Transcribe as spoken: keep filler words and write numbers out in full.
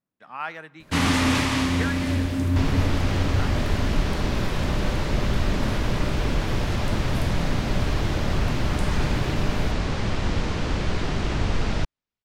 I got to decrease. Here he is.